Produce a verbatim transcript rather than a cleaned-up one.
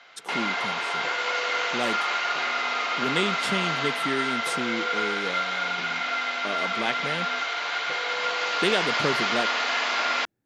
it's cool kind of shit. Like, when they changed Nick Fury into a, um, a, a black man, they got the perfect black